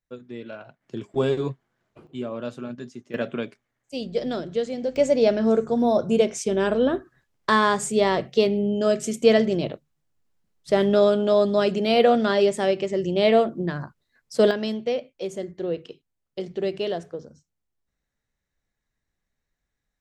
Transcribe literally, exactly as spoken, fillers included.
de la, del juego y ahora solamente existiera Trek. Sí, yo no, yo siento que sería mejor como direccionarla hacia que no existiera el dinero. O sea, no, no, no hay dinero, nadie sabe qué es el dinero, nada. Solamente es el trueque, el trueque de las cosas.